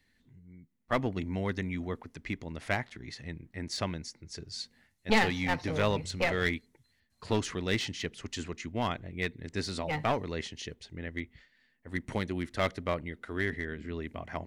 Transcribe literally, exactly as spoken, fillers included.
probably more than you work with the people in the factories in, in some instances. And yes, so you absolutely. develop some yep. very close relationships, which is what you want. Again, this is all yes. about relationships. I mean, every every point that we've talked about in your career here is really about how